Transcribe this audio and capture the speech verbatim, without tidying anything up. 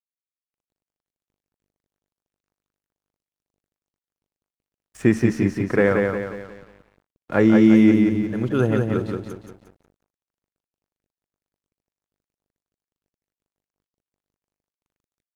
Sí, sí, sí, sí, creo. Hay, hay muchos ejemplos.